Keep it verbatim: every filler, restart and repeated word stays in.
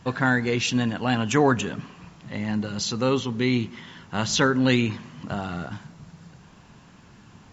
congregation in Atlanta, Georgia. And uh, so those will be uh, certainly uh,